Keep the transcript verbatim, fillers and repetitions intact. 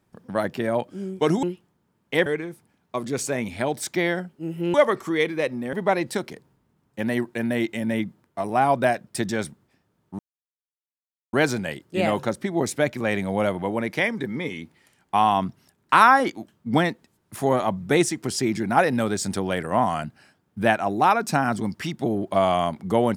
Raquel. Mm-hmm. But who narrative of just saying health scare? Mm-hmm. Whoever created that narrative, everybody took it, and they and they and they allowed that to just resonate, you yeah. know, because people were speculating or whatever. But when it came to me, um, I went for a basic procedure, and I didn't know this until later on, that a lot of times when people um, go into